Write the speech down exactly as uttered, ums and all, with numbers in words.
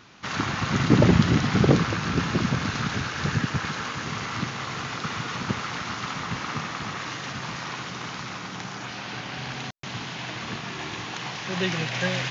देख सकते हैं